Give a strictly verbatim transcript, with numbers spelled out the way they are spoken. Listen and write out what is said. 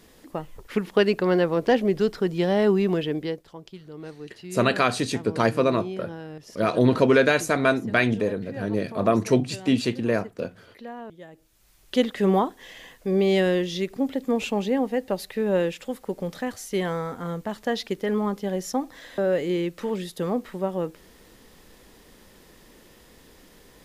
Quoi. Vous le prenez comme un avantage, mais d'autres diraient oui, moi j'aime bien être tranquille dans ma voiture. Sana karşı çıktı, tayfadan attı. Ya onu kabul edersen ben ben giderim dedi. Hani adam çok ciddi bir şekilde yaptı. Quelques mois, mais euh, j'ai complètement changé en fait parce que euh, je trouve qu'au contraire c'est un, un partage qui est tellement intéressant euh, et pour justement pouvoir euh,